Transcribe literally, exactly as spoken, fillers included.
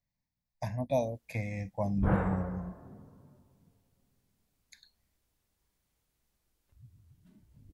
¿Has notado que cuando